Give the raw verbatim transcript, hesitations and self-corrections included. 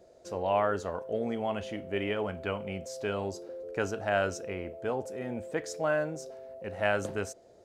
S L Rs are only want to shoot video and don't need stills because it has a built-in fixed lens. It has this